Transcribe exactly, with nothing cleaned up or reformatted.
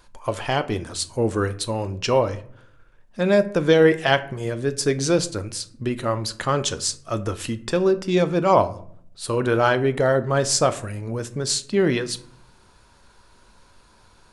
of happiness over its own joy, and at the very acme of its existence becomes conscious of the futility of it all, so did I regard my suffering with mysterious